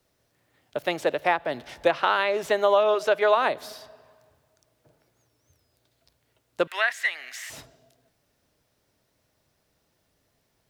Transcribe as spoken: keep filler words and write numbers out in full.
of things that have happened, the highs and the lows of your lives, the blessings